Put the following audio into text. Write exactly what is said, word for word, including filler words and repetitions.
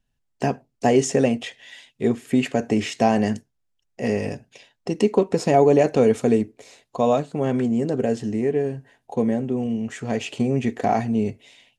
Tá, tá excelente. Eu fiz pra testar, né? É, tentei co- pensar em algo aleatório. Eu falei, coloque uma menina brasileira comendo um churrasquinho de carne